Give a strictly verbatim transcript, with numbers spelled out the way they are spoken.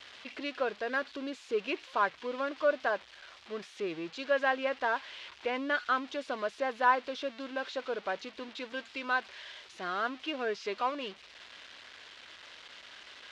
विक्री करतना तुमी सेगीत फाटपुरवण करतात पूण सेवेची गजाल येता तेन्ना आमच्यो समस्या जाय तश्यो दुर्लक्ष करपाची तुमची वृत्ती मात सामकी हळशिकावणी.